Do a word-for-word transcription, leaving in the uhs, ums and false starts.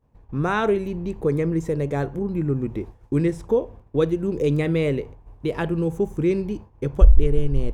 maaro liddi ko ñamri Sénégal ɓurdi lollude UNESCO waɗi ɗum e ñamele ɗe aduna fof rendi e poɗɗe renede